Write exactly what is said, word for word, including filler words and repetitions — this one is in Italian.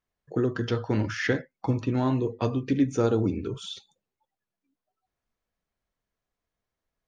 quello che già conosce, continuando ad utilizzare Windows.